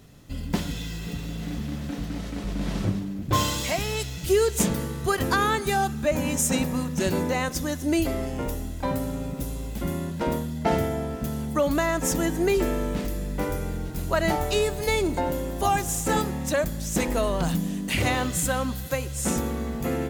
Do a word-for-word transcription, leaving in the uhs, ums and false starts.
Hey, cute, put on your bassy boots and dance with me. Romance with me. What an evening for some terpsichore handsome face.